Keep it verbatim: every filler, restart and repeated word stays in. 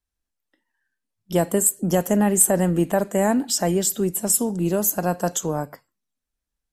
Jaten ari zaren bitartean saihestu itzazu giro zaratatsuak.